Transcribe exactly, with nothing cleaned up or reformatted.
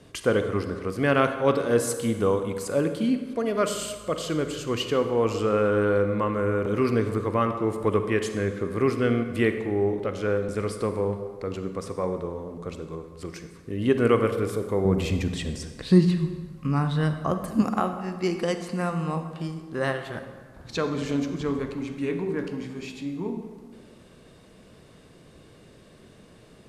w czterech różnych rozmiarach, od S-ki do X L-ki, ponieważ patrzymy przyszłościowo, że mamy różnych wychowanków, podopiecznych w różnym wieku, także wzrostowo, tak żeby pasowało do każdego z uczniów. Jeden rower to jest około dziesięć tysięcy. Krzysiu, marzę o tym, aby biegać na mobilerze. Chciałbyś wziąć udział w jakimś biegu, w jakimś wyścigu?